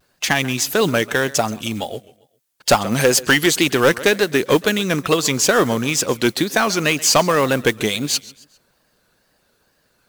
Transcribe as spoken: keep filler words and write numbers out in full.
Chinese filmmaker Zhang Yimou. Zhang has previously directed the opening and closing ceremonies of the two thousand eight Summer Olympic Games